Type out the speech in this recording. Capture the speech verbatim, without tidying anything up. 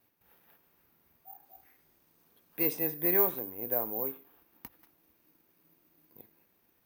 песня с березами и домой